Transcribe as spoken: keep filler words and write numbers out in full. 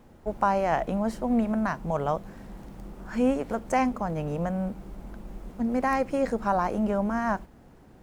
โทรไปอ่ะอิงว่าช่วงนี้มันหนักหมดแล้วเฮ้ยเราแจ้งก่อนอย่างนี้มันมันไม่ได้พี่คือภาระอิงเยอะมาก